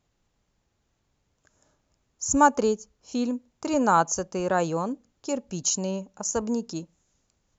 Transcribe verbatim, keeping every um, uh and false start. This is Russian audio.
смотреть фильм тринадцатый район кирпичные особняки